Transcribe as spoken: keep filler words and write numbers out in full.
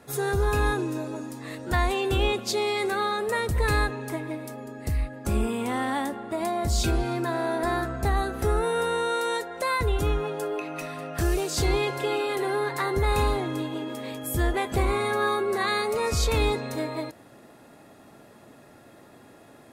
毎日の中で出会ってしまった二人、降りしきる雨に全てを流して